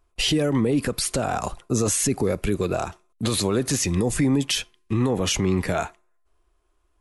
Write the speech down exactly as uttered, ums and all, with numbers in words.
Hair Makeup Style za секоја пригода. Дозволете си нов имидж, нова шминка.